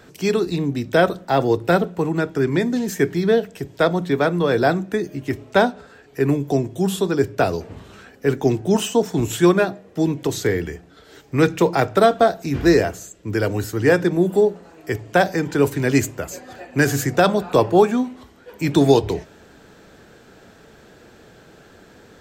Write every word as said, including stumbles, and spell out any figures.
quiero invitar a votar por una tremenda iniciativa que estamos llevando adelante y que está en un concurso del Estado. El concurso funciona punto c l. Nuestro Atrapa Ideas de la Municipalidad de Temuco está entre los finalistas. Necesitamos tu apoyo y tu voto.